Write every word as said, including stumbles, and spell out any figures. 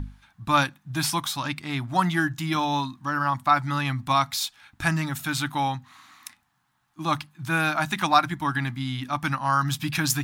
but this looks like a one-year deal, right around five million bucks, pending a physical. Look, the I think a lot of people are going to be up in arms because the